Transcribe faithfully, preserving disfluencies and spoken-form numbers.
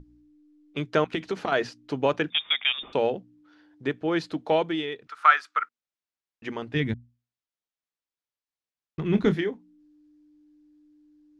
Então, o que que tu faz? Tu bota ele no sol, depois tu cobre, tu faz de manteiga. Nunca viu?